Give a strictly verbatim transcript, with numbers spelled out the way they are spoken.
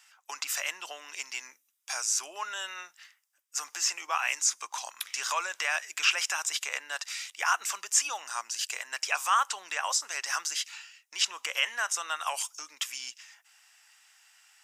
und die Veränderungen in den Personen so ein bisschen übereinzubekommen. Die Rolle der Geschlechter hat sich geändert, die Arten von Beziehungen haben sich geändert, die Erwartungen der Außenwelt haben sich nicht nur geändert, sondern auch irgendwie